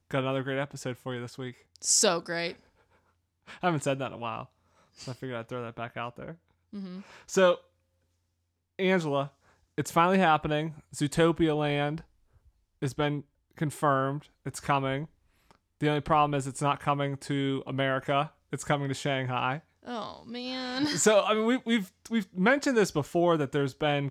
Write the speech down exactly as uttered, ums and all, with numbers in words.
Got another great episode for you this week. So great. I haven't said that in a while, so I figured I'd throw that back out there. Mm-hmm. So, Angela, it's finally happening. Zootopia Land has been confirmed. It's coming. The only problem is it's not coming to America. It's coming to Shanghai. Oh, man. So, I mean, we, we've we've mentioned this before, that there's been